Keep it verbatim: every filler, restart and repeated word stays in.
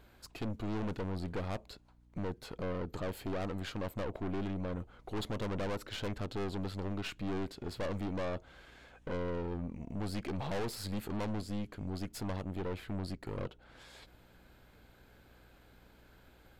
als Kind Berührung mit der Musik gehabt. Mit äh, drei, vier Jahren irgendwie schon auf einer Ukulele, die meine Großmutter mir damals geschenkt hatte, so ein bisschen rumgespielt. Es war irgendwie immer äh, Musik im Haus, es lief immer Musik. Im Musikzimmer hatten wir, da habe ich viel Musik gehört.